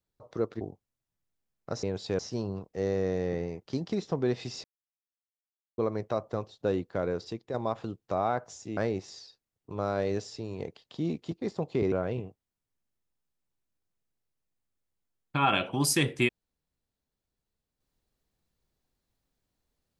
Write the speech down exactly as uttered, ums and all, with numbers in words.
próprio. Assim, você, assim é... quem que eles estão beneficiando de regulamentar tanto isso daí, cara? Eu sei que tem a máfia do táxi, mas, mas assim, o que, que, que eles estão querendo, hein? Cara, com certeza.